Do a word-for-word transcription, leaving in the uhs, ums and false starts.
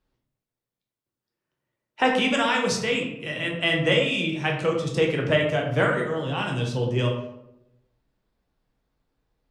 Heck, even Iowa State, and, and they had coaches taking a pay cut very early on in this whole deal.